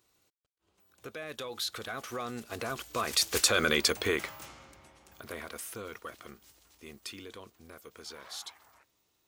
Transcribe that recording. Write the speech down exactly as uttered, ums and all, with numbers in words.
The bear dogs could outrun and outbite the Terminator pig. And they had a third weapon the Entelodont never possessed.